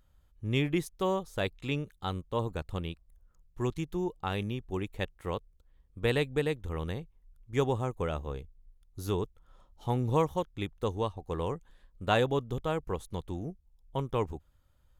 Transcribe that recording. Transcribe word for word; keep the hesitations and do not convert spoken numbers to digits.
নিৰ্দিষ্ট চাইক্লিং আন্তঃগাঁথনিক প্ৰতিটো আইনী পৰিক্ষেত্ৰত বেলেগ বেলেগ ধৰণে ব্যৱহাৰ কৰা হয়, য'ত সংঘৰ্ষত লিপ্ত হোৱা সকলৰ দায়বদ্ধতাৰ প্ৰশ্নটোও অন্তৰ্ভুক্ত।